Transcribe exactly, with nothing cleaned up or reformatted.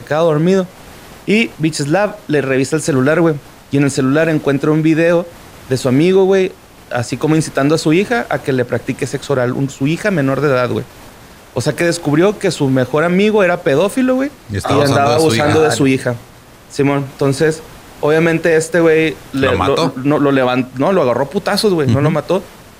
queda dormido. Y Vyacheslav le revisa el celular, güey. Y en el celular encuentra un video de su amigo, güey, así como incitando a su hija a que le practique sexo oral. Un, su hija menor de edad, güey. O sea que descubrió que su mejor amigo era pedófilo, güey. Y, y andaba abusando de su hija. Simón, entonces, obviamente este güey... ¿Lo mató? Lo, no, lo, levant, no, lo agarró putazos, güey. Uh-huh. No lo mató.